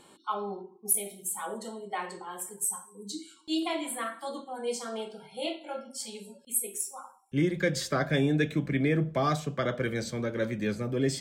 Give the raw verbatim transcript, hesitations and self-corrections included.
ao um centro de saúde, a unidade básica de saúde, e realizar todo o planejamento reprodutivo e sexual. Lírica destaca ainda que o primeiro passo para a prevenção da gravidez na adolescência